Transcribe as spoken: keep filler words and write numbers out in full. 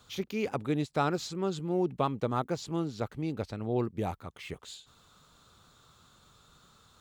شکی، افغانستانَس منٛز موٗد بم دھماکَس منٛز زخمی گژھَن وول بیٛاکھ اکھ شخٕص۔